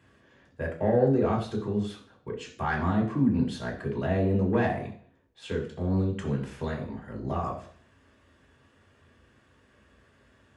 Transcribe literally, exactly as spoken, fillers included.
that all the obstacles which by my prudence I could lay in the way served only to inflame her love.